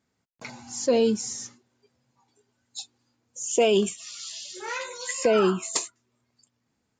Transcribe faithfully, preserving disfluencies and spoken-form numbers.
seis, seis, seis.